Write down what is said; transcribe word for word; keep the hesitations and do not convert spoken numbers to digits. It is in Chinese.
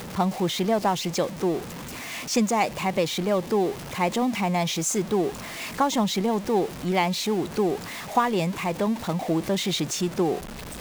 澎湖十六到十九度。现在台北十六度，台中、台南十四度，高雄十六度，宜兰十五度，花莲、台东、澎湖都是十七度。